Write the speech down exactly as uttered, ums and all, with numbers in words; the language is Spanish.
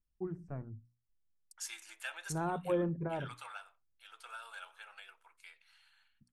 Ulsan. Sí, literalmente es como Nada puede el, el entrar. otro lado, el otro lado del agujero negro, porque